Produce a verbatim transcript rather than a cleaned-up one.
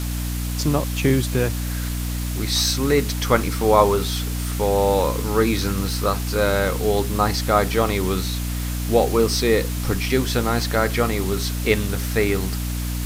It's not Tuesday. We slid twenty-four hours for reasons that uh, old Nice Guy Johnny was, what we'll say, producer Nice Guy Johnny was in the field.